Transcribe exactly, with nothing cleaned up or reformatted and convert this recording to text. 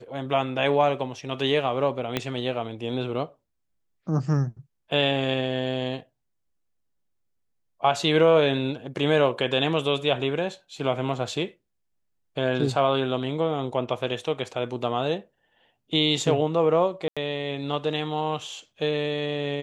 En plan, da igual, como si no te llega, bro, pero a mí se me llega, ¿me entiendes, bro? Ujú. Eh, Así, bro, en, primero que tenemos dos días libres, si lo hacemos así, el Sí, sábado y el domingo, en cuanto a hacer esto, que está de puta madre. Y sí. segundo, bro, que no tenemos... eh,